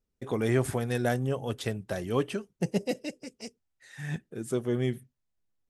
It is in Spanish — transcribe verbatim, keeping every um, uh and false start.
de colegio fue en el año ochenta y ocho. Ese fue mi,